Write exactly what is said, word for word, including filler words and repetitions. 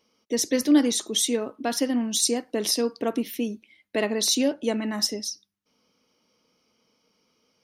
Després d'una discussió, va ser denunciat pel seu propi fill per agressió i amenaces.